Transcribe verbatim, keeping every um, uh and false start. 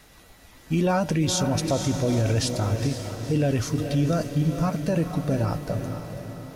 I ladri sono stati poi arrestati e la refurtiva in parte recuperata.